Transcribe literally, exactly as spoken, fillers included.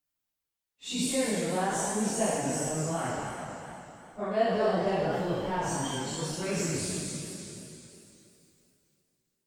She stared at the last three seconds of her life. A red double-decker full of passengers was racing